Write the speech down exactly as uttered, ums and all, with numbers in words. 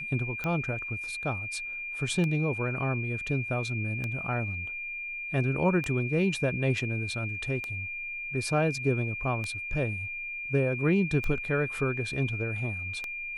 into a contract with the Scots for sending over an army of ten thousand men into Ireland, and in order to engage that nation in this undertaking, besides giving a promise of pay, they agreed to put Carrickfergus into their hands,